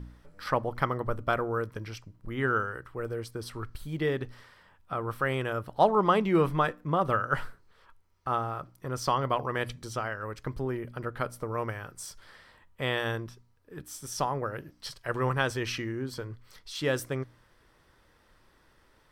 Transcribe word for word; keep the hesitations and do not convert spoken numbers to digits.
trouble coming up with a better word than just weird, where there's this repeated uh, refrain of, I'll remind you of my mother, uh, in a song about romantic desire, which completely undercuts the romance. And it's the song where just everyone has issues, and she has things.